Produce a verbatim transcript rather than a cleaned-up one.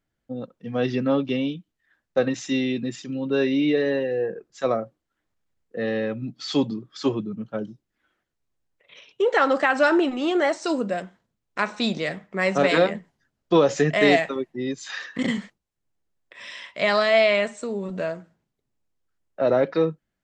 Imagina alguém tá nesse, nesse mundo aí, é, sei lá, é surdo, surdo, no caso. Então, no caso, a menina é surda. A filha mais Ah, é? velha. Pô, acertei, É, tava aqui isso. ela é surda. Caraca,